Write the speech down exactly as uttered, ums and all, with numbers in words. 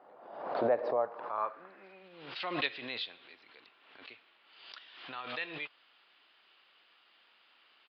So that's what uh, from definition basically. Okay. Now then we